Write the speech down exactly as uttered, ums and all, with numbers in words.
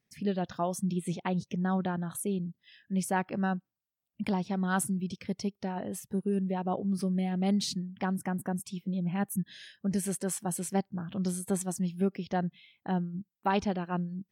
viele da draußen, die sich eigentlich genau danach sehen. Und ich sage immer, gleichermaßen wie die Kritik da ist, berühren wir aber umso mehr Menschen ganz, ganz, ganz tief in ihrem Herzen. Und das ist das, was es wettmacht. Und das ist das, was mich wirklich dann ähm, weiter daran